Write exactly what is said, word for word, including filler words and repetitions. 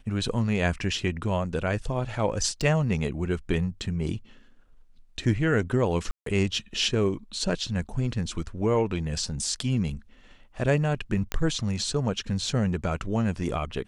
It was only after she had gone that I thought how astounding it would have been to me to hear a girl of her age show such an acquaintance with worldliness and scheming, had I not been personally so much concerned about one of the objects